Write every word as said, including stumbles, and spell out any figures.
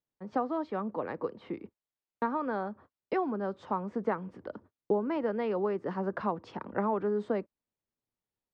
小时候喜欢滚来滚去，然后呢，因为我们的床是这样子的，我妹的那个位置它是靠墙，然后我就是睡